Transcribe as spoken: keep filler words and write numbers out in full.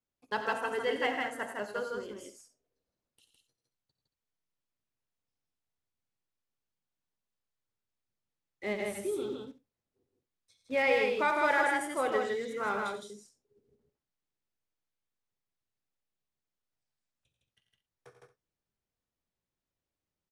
Na próxima vez ele vai começar a as suas unhas. É, sim. E aí, qual foram as escolhas de esmaltes?